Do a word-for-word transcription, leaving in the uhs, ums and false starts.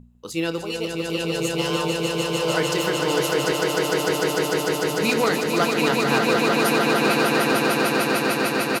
So, you know, the way that we are different roles for different. We weren't lucky enough to have